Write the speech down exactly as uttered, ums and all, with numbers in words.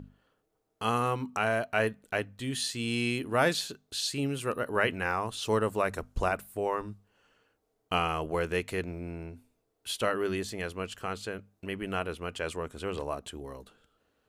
Um, I, I I do see Rise seems r- right now sort of like a platform uh, where they can start releasing as much content, maybe not as much as World, because there was a lot to World.